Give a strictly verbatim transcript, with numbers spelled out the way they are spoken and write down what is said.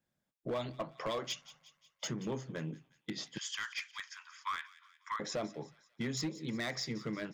One approach to movement is to search within the file. For example, using Emacs increment